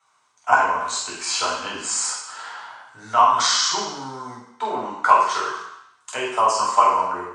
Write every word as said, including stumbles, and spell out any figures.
I want to speak Chinese. Nanshun Dong culture, eight thousand five hundred